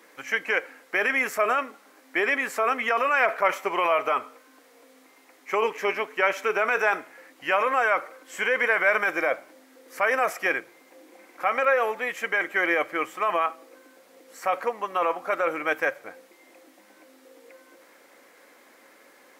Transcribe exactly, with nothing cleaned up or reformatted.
Çünkü benim insanım, benim insanım yalın ayak kaçtı buralardan. Çoluk çocuk yaşlı demeden yalın ayak süre bile vermediler. Sayın askerim, kameraya olduğu için belki öyle yapıyorsun ama sakın bunlara bu kadar hürmet etme.